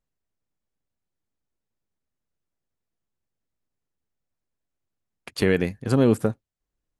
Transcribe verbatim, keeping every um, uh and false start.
Qué chévere, eso me gusta.